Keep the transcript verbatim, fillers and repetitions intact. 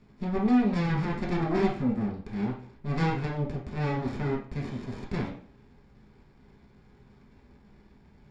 He will learn now how to get away from Grandpa without having to plan a surreptitious escape.